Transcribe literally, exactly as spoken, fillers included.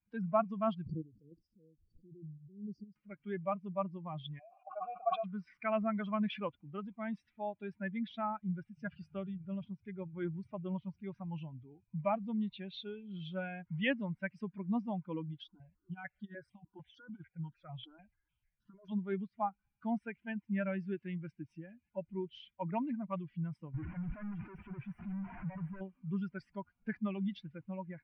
to jest bardzo ważny priorytet, który Dolny Śląsk traktuje bardzo, bardzo ważnie. Pokazuje to chociażby skala zaangażowanych środków. Drodzy Państwo, to jest największa inwestycja w historii dolnośląskiego województwa, dolnośląskiego samorządu. Bardzo mnie cieszy, że wiedząc, jakie są prognozy onkologiczne, jakie są potrzeby w tym obszarze, samorząd województwa konsekwentnie realizuje te inwestycje. Oprócz ogromnych nakładów finansowych, pamiętajmy, że to jest przede wszystkim bardzo duży też skok technologiczny w technologiach